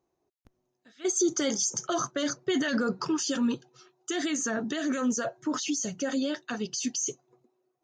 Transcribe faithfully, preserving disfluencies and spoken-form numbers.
Récitaliste hors pair, pédagogue confirmée, Teresa Berganza poursuit sa carrière avec succès.